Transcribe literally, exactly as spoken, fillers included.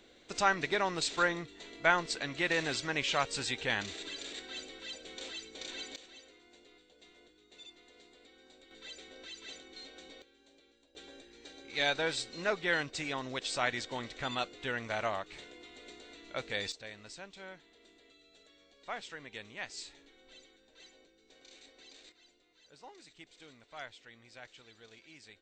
The time to get on the spring, bounce, and get in as many shots as you can. Yeah, there's no guarantee on which side he's going to come up during that arc. Okay, stay in the center. Fire stream again, yes. As long as he keeps doing the fire stream, he's actually really easy.